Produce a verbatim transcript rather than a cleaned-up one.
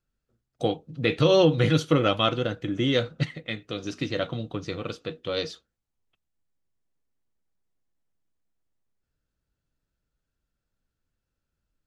co- de todo menos programar durante el día. Entonces quisiera como un consejo respecto a eso.